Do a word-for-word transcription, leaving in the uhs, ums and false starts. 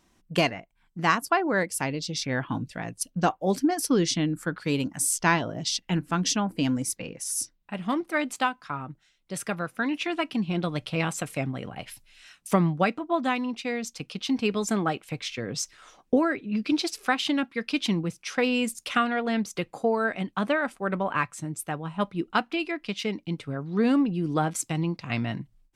Get it? That's why we're excited to share Home Threads, the ultimate solution for creating a stylish and functional family space. At home threads dot com, discover furniture that can handle the chaos of family life. From wipeable dining chairs to kitchen tables and light fixtures. Or you can just freshen up your kitchen with trays, counter lamps, decor, and other affordable accents that will help you update your kitchen into a room you love spending time in.